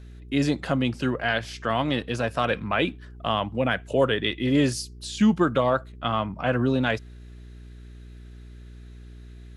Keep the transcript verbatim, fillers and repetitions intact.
isn't coming through as strong as I thought it might. Um, when I poured it, it, it is super dark. Um, I had a really nice